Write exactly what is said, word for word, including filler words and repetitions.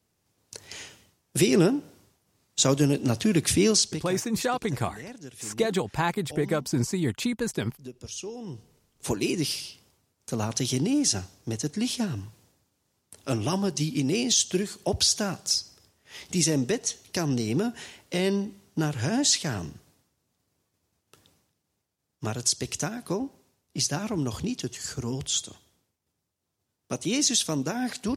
Velen zouden het natuurlijk veel spectaculairder. Place in shopping cart. Schedule package pickups and see your cheapest and de persoon volledig te laten genezen met het lichaam. Een lamme die ineens terug opstaat. Die zijn bed kan nemen en naar huis gaan. Maar het spektakel is daarom nog niet het grootste. Wat Jezus vandaag doet,